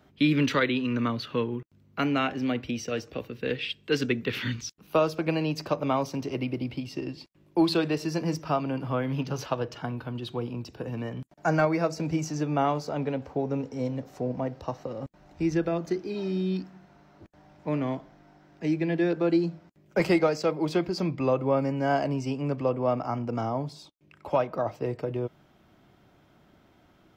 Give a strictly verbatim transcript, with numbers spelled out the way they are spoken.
He even tried eating the mouse whole. And that is my pea-sized pufferfish. There's a big difference. First, we're going to need to cut the mouse into itty-bitty pieces. Also, this isn't his permanent home. He does have a tank. I'm just waiting to put him in. And now we have some pieces of mouse. I'm going to pour them in for my puffer. He's about to eat. Or not. Are you going to do it, buddy? Okay, guys, so I've also put some bloodworm in there, and he's eating the bloodworm and the mouse. Quite graphic, I do.